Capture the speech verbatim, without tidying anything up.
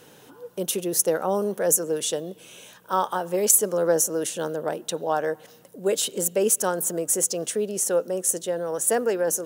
introduced their own resolution, uh, a very similar resolution on the right to water, which is based on some existing treaties, so it makes the General Assembly resolution